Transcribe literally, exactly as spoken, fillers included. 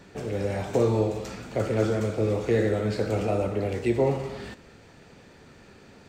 La idea de juego, que al final es una metodología que también se traslada al primer equipo.